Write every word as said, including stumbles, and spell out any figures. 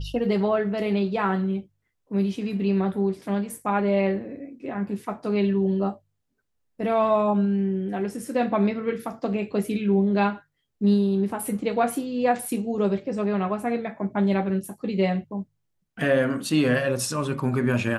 crescere ed evolvere negli anni. Come dicevi prima tu, il Trono di Spade, eh, anche il fatto che è lunga. Però mh, allo stesso tempo a me proprio il fatto che è così lunga mi, mi fa sentire quasi al sicuro perché so che è una cosa che mi accompagnerà per un sacco di tempo. Eh, sì, è la stessa cosa che comunque piace